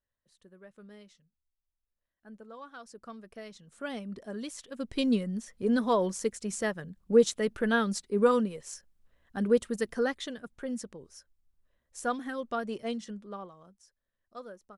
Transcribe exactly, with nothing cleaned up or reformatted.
to the Reformation, and the Lower House of Convocation framed a list of opinions in the whole sixty-seven, which they pronounced erroneous, and which was a collection of principles, some held by the ancient Lollards, others by